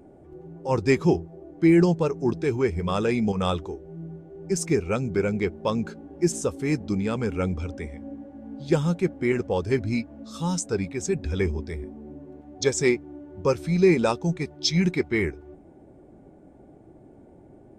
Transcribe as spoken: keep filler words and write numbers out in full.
और देखो पेड़ों पर उड़ते हुए हिमालयी मोनाल को। इसके रंग बिरंगे पंख इस सफेद दुनिया में रंग भरते हैं। यहाँ के पेड़ पौधे भी खास तरीके से ढले होते हैं, जैसे बर्फीले इलाकों के चीड़ के पेड़।